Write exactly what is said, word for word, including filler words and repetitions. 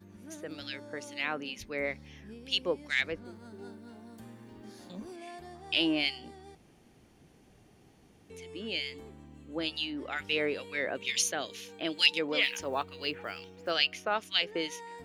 similar personalities where people gravitate, and to be in when you are very aware of yourself and what you're willing Yeah. to walk away from. So like soft life is